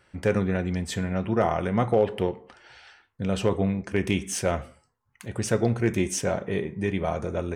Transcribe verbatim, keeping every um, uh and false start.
all'interno di una dimensione naturale, ma colto nella sua concretezza, e questa concretezza è derivata dalle